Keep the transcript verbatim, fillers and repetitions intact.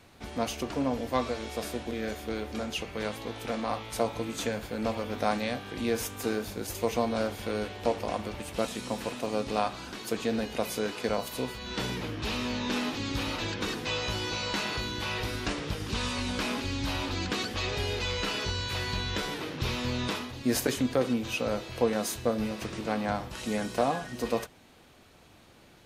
Na szczególną uwagę zasługuje wnętrze pojazdu, które ma całkowicie nowe wydanie. Jest stworzone po to, aby być bardziej komfortowe dla codziennej pracy kierowców. Jesteśmy pewni, że pojazd spełni oczekiwania klienta. Dodatkowo